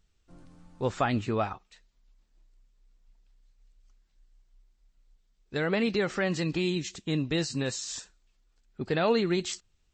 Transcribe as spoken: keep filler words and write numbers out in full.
will find you out. There are many dear friends engaged in business who can only reach